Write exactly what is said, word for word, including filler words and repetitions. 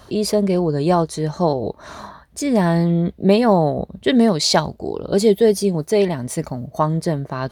医生给我的药之后，既然没有就没有效果了，而且最近我这一两次恐慌症发作